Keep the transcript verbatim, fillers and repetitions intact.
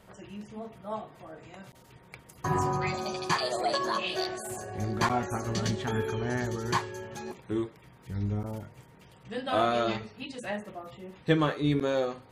So you smoked the dog party, yeah? Young God talking about he trying to collab, bro. Who? Young God. Then dog, uh, he just asked about you. Hit my email.